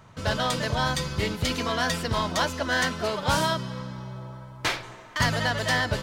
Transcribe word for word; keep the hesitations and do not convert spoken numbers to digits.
Dans mes bras, une fille qui m'enlace et m'embrasse comme un cobra.